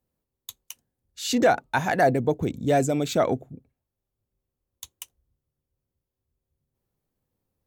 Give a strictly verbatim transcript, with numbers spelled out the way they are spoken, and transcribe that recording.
Shida a haɗa da bakwai ya zama sha uku.